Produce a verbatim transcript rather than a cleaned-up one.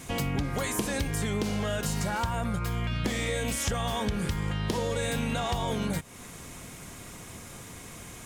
wasting too much time being strong, holding on.